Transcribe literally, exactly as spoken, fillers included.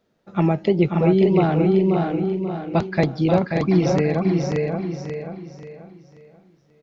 amategeko y'Imana bakagira kwizera